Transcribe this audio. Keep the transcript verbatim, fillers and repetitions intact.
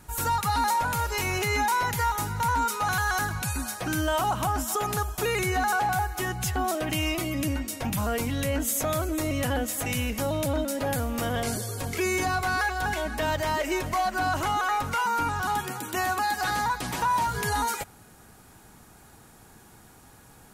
लहसुन प्याज छोड़ी भइले सन्यासी हो रमा पियावा डराही बरहा